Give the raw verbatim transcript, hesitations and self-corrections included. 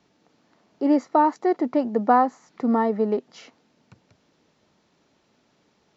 it is faster to take the bus to myVillage.